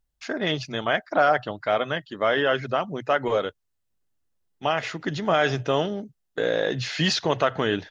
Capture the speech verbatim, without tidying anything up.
diferente, Neymar é craque, é um cara, né, que vai ajudar muito agora. Machuca demais, então é difícil contar com ele.